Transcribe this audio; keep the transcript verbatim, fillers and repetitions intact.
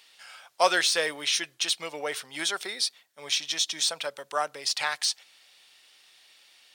Others say we should just move away from user fees and we should just do some type of broad-based tax.